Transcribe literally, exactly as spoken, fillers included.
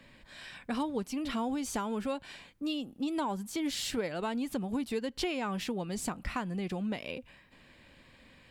然后我经常会想，我说你你脑子进水了吧？你怎么会觉得这样是我们想看的那种美？